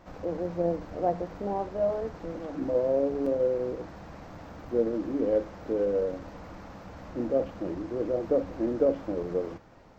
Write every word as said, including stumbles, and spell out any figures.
It was a, like a small village? Or small uh, village, yet uh, industrial. It was an industrial village.